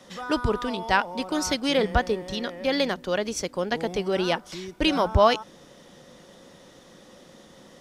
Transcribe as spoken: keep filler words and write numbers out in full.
l'opportunità di conseguire il patentino di allenatore di seconda categoria. Prima o poi